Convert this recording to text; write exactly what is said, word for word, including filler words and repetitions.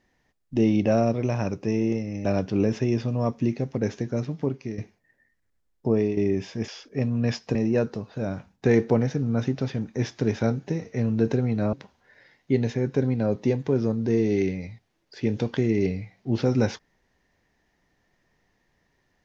de ir a relajarte en la naturaleza y eso no aplica para este caso porque pues es en un estrés inmediato, o sea, te pones en una situación estresante en un determinado tiempo, y en ese determinado tiempo es donde siento que usas las